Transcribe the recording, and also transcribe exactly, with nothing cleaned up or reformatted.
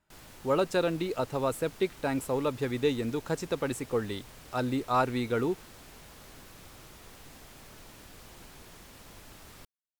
ಒಳಚರಂಡಿ ಅಥವಾ septic tank ಸೌಲಭ್ಯವಿದೆ ಎಂದು ಖಚಿತಪಡಿಸಿಕೊಳ್ಳಿ. ಅಲ್ಲಿ ಆರ್ವಿಗಳು